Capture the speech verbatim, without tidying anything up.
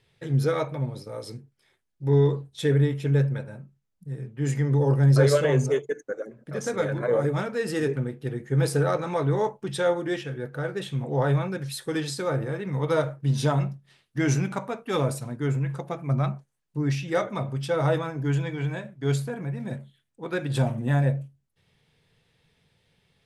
imza atmamamız lazım. Bu çevreyi kirletmeden, e, düzgün bir Hayvana organizasyonla. eziyet etmeden Bir de aslında tabii yani bu hayvan. hayvana da eziyet etmemek gerekiyor. Mesela adam alıyor, hop bıçağı vuruyor. Şey. Ya kardeşim o hayvanın da bir psikolojisi var ya değil mi? O da bir can. Gözünü kapat diyorlar sana. Gözünü kapatmadan bu işi Evet. yapma. Bıçağı hayvanın gözüne gözüne gösterme değil mi? O da bir canlı. Yani